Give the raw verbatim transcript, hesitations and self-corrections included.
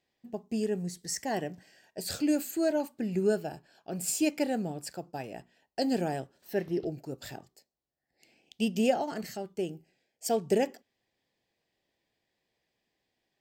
papiere moes beskerm, is glo vooraf beloof aan sekere maatskappye in ruil vir die omkoopgeld. Die D A in Gauteng sal druk